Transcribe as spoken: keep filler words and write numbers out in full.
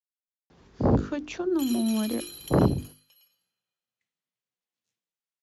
хочу на море